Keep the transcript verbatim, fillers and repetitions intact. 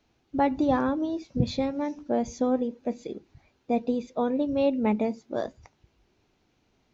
But the army's measurements were so repressive that this only made matters worse.